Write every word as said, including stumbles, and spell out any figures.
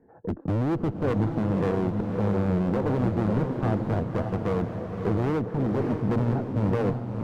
It's new for service Mondays, and what we're going to do in this podcast episode is really kind of get into the nuts and bolts